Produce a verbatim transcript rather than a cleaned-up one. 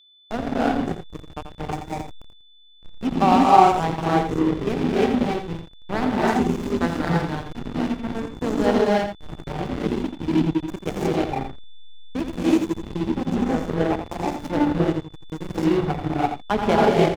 I get it.